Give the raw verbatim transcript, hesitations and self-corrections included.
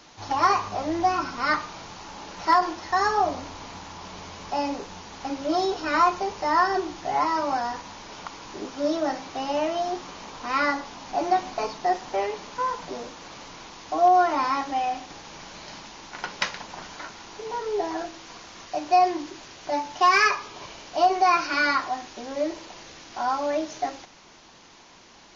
Cat in the Hat comes home, and, and he has his umbrella. And he was very happy, and the fish was very happy forever. No, and then the cat in the hat was doing always so